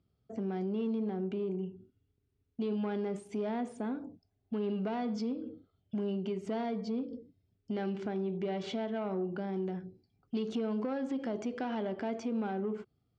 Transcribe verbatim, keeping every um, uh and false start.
themanini na mbili. Ni mwanasiasa, mwimbaji, mwigizaji na mfanyibiashara wa Uganda. Ni kiongozi katika harakati maarufu